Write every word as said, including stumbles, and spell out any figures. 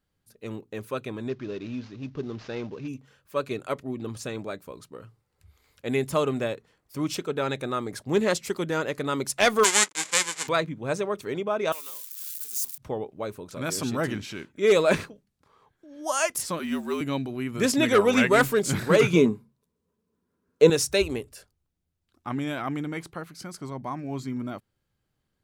and and fucking manipulated. He he putting them same he fucking uprooting them same black folks, bro. And then told them that through trickle down economics. When has trickle down economics ever worked in favor of black people? Has it worked for anybody? I don't know. Because there's some poor white folks out and there. That's some Reagan shit. Yeah, like what? So you're really gonna believe this? This nigga, nigga really Reagan? referenced Reagan in a statement. I mean, I mean, it makes perfect sense because Obama wasn't even that